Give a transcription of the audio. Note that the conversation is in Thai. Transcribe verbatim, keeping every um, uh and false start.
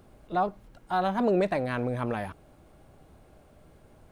แล้วแล้วถ้ามึงไม่แต่งงานมึงทำอะไรอ่ะ